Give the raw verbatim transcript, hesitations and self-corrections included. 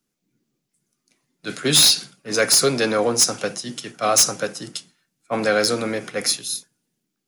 De plus, les axones des neurones sympathiques et parasympathiques forment des réseaux nommés plexus.